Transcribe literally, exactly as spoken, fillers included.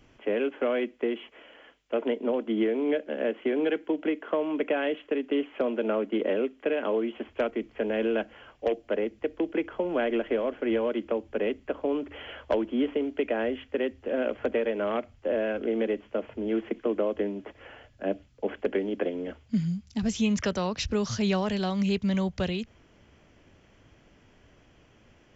Zellfreude ist, dass nicht nur die Jünger, das jüngere Publikum begeistert ist, sondern auch die Älteren, auch unser traditionelles Operettenpublikum, das eigentlich Jahr für Jahr in die Operette kommt. Auch die sind begeistert äh, von dieser Art, äh, wie wir jetzt das Musical hier äh, auf die Bühne bringen. Mhm. Aber Sie haben es gerade angesprochen, jahrelang haben wir eine Operette.